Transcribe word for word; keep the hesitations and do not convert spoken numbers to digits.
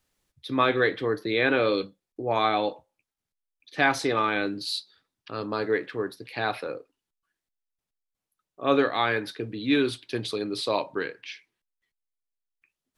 to migrate towards the anode, while potassium ions uh, migrate towards the cathode. Other ions can be used potentially in the salt bridge.